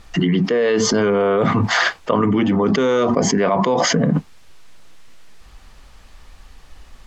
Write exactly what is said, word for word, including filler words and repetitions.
c'est les vitesses, euh, dans le bruit du moteur, enfin, c'est des rapports, c'est...